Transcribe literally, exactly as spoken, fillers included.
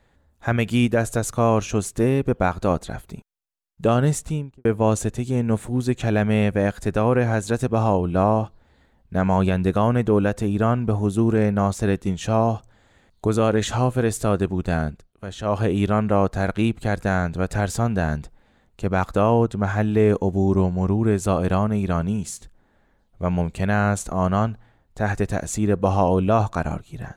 همگی دست از کار شسته به بغداد رفتیم. دانستیم که به واسطه نفوذ کلمه و اقتدار حضرت بهاءالله نمایندگان دولت ایران به حضور ناصرالدین شاه گزارش ها فرستاده بودند و شاه ایران را ترغیب کردند و ترساندند که بغداد محل عبور و مرور زائران ایرانی است و ممکن است آنان تحت تأثیر بهاءالله قرار گیرند.